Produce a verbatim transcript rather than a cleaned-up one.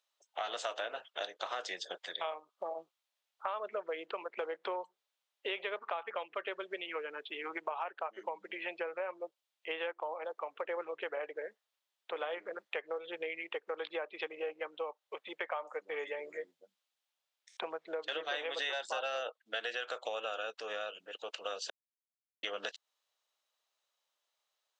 आलस आता है ना, अरे कहाँ चेंज करते रहे। हाँ हाँ हाँ मतलब वही तो, मतलब एक तो एक जगह पे काफी कंफर्टेबल भी नहीं हो जाना चाहिए, क्योंकि बाहर काफी कंपटीशन चल रहा है। हम लोग एक जगह है ना कंफर्टेबल होके बैठ गए तो लाइफ है ना, टेक्नोलॉजी नई नई टेक्नोलॉजी आती चली जाएगी, हम तो उसी पे काम करते रह जाएंगे। तो मतलब चलो भाई, मुझे यार जरा मैनेजर का कॉल आ रहा है तो यार मेरे को थोड़ा सा, वरना